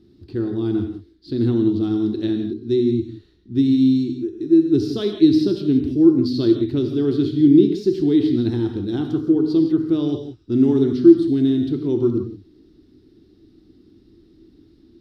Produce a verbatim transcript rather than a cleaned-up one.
Carolina, Saint Helena's Island, and the, the the site is such an important site because there was this unique situation that happened. After Fort Sumter fell, the Northern troops went in, took over the